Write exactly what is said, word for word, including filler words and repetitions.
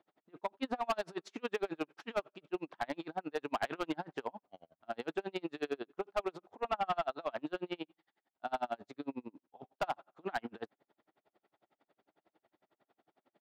꺾인 상황에서 치료제가 좀 풀렸기 좀 다행이긴 한데 좀 아이러니하죠. 아, 여전히 이제 그렇다고 해서 코로나가 완전히 아, 지금 없다 그건 아닙니다.